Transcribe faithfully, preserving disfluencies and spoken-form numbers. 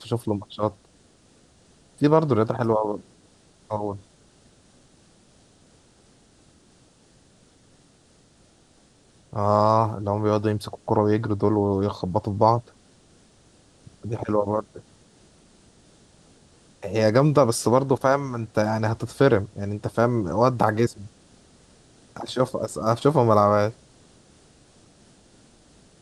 تشوف له ماتشات. في برضه رياضة حلوة أوي. أول. اه، اللي هم بيقعدوا يمسكوا الكرة ويجروا دول ويخبطوا في بعض. دي حلوة برضه. هي جامدة بس برضه فاهم انت، يعني هتتفرم، يعني انت فاهم ودع جسمي. هشوف هشوفها ملعبهاش.